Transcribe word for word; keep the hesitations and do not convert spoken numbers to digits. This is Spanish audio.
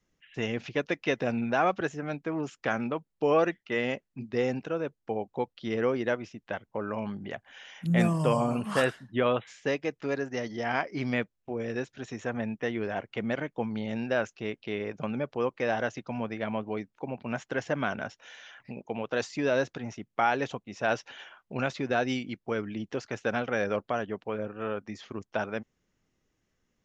Sí, fíjate que te andaba precisamente buscando porque dentro de poco quiero ir a visitar Colombia. No. Entonces, yo sé que tú eres de allá y me puedes precisamente ayudar. ¿Qué me recomiendas? ¿Qué, qué- dónde me puedo quedar? Así como, digamos, voy como por unas tres semanas, mm, como tres ciudades principales o quizás una ciudad y, y pueblitos que estén alrededor para yo poder eh, disfrutar de